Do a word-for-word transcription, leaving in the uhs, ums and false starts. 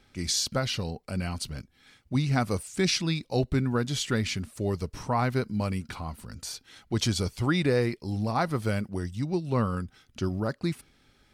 A special announcement. We have officially opened registration for the Private Money Conference, which is a three-day live event where you will learn directly